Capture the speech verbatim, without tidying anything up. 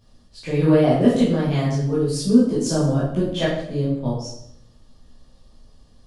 Straightway I lifted my hands and would have smoothed it somewhat, but checked the impulse.